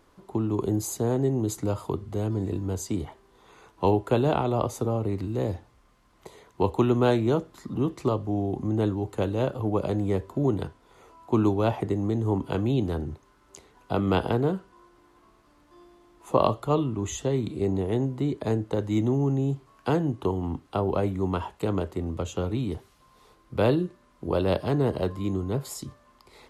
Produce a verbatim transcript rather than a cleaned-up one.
كل إنسان مثل خدام للمسيح ووكلاء على أسرار الله، وكل ما يطلب من الوكلاء هو أن يكون كل واحد منهم أمينا. أما أنا فأقل شيء عندي أن تدينوني أنتم أو أي محكمة بشرية، بل ولا أنا أدين نفسي،